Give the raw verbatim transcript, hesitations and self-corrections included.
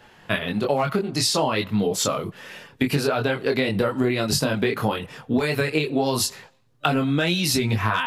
And, or I couldn't decide more so, because I don't, again, don't really understand Bitcoin, whether it was an amazing hack